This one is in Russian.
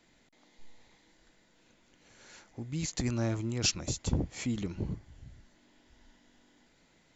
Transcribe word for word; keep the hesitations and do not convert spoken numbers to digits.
убийственная внешность фильм